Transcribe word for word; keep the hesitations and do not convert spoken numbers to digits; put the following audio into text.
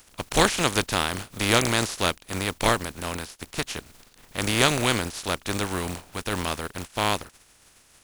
A portion of the time, the young men slept in the apartment known as the kitchen, and the young women slept in the room with their mother and father.